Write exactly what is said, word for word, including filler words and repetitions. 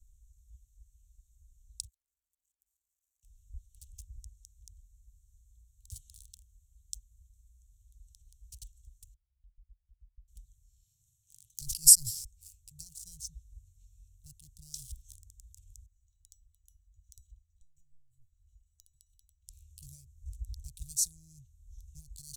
Aqui vai ser um, uma creche